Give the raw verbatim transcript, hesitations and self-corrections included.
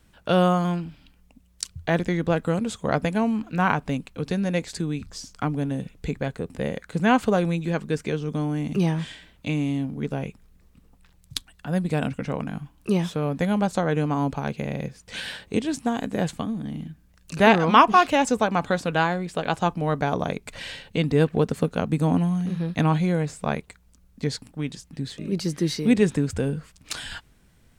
Um, Addie thirty Black Girl underscore. I think I'm not. I think within the next two weeks, I'm gonna pick back up that because now I feel like when you have a good schedule going, yeah, and we like, I think we got it under control now. Yeah. So I think I'm about to start doing my own podcast. It's just not that fun. That cool. My podcast is like my personal diaries. Like I talk more about like in depth what the fuck I'll be going on, mm-hmm. and on here it's like just we just do shit. We just do shit. We just do stuff.